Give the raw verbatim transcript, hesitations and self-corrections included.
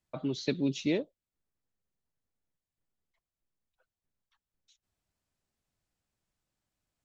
आप मुझसे पूछिए।